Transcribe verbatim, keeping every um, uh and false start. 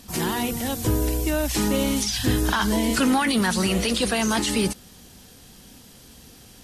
Light up your face. Uh, good morning, Madeline. Thank you very much for your